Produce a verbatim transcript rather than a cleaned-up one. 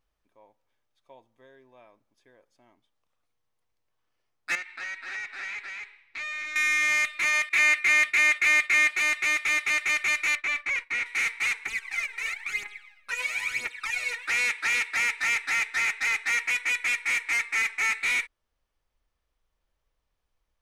call. This call is very loud. Let's hear how it sounds.